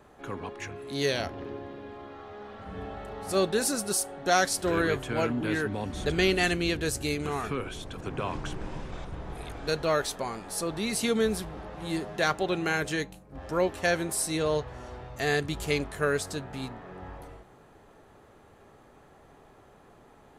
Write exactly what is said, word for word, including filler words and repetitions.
corruption. Yeah. So this is the backstory of what we're the main enemy of this game are. First of the Darkspawn. The Darkspawn. So these humans dabbled in magic, broke Heaven's seal, and became cursed to be